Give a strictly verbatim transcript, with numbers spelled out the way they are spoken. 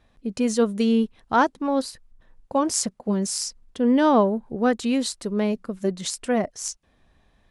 It is of the utmost consequence to know what use to make of the distress.